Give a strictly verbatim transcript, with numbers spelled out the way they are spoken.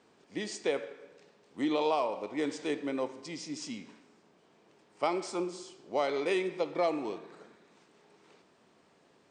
This step will allow the reinstatement of G C C functions while laying the groundwork